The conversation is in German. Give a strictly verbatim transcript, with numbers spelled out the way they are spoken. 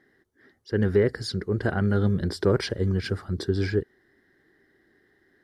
Seine Werke sind unter anderem ins Deutsche, Englische, Französische